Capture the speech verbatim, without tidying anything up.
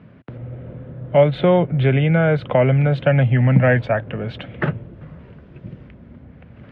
Also, Jelena is columnist and a human rights activist.